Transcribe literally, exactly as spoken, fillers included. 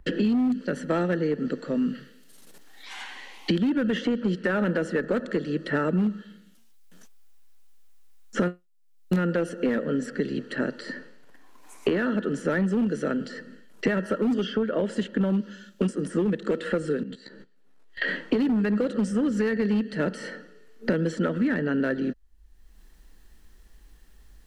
ihm das wahre Leben bekommen. Die Liebe besteht nicht darin, dass wir Gott geliebt haben, sondern dass er uns geliebt hat. Er hat uns seinen Sohn gesandt. Der hat unsere Schuld auf sich genommen und uns so mit Gott versöhnt. Ihr Lieben, wenn Gott uns so sehr geliebt hat, dann müssen auch wir einander lieben.